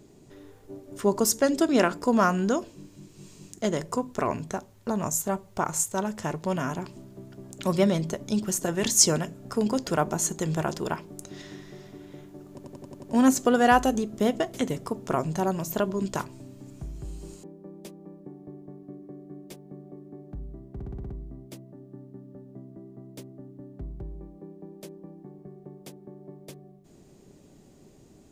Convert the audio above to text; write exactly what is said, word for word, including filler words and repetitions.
Fuoco spento, mi raccomando, ed ecco pronta la nostra pasta alla carbonara, ovviamente in questa versione con cottura a bassa temperatura. Una spolverata di pepe ed ecco pronta la nostra bontà.